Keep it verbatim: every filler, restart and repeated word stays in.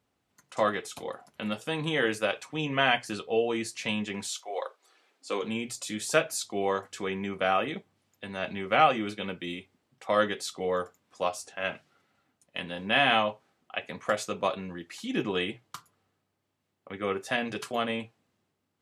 target score. And the thing here is that tween max is always changing score. So it needs to set score to a new value, and that new value is going to be target score plus ten. And then now I can press the button repeatedly. We go to ten to twenty,